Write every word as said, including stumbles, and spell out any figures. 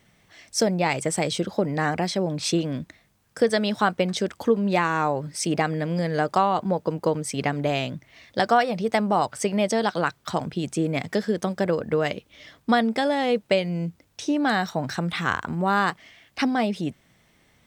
ส่วนใหญ่จะใส่ชุดขนนางราชวงศ์ชิงคือจะมีความเป็นชุดคลุมยาวสีดำน้ำเงินแล้วก็หมวกกลมๆสีดำแดงแล้วก็อย่างที่แต้มบอกซิกเนเจอร์หลักๆของผีจีนเนี่ยก็คือต้องกระโดดด้วยมันก็เลยเป็นที่มาของคำถามว่าทำไมผี